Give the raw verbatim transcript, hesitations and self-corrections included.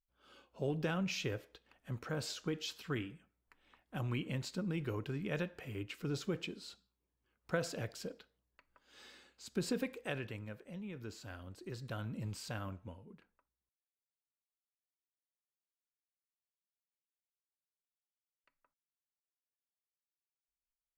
Hold down Shift and press switch three, and we instantly go to the edit page for the switches. Press exit. Specific editing of any of the sounds is done in sound mode.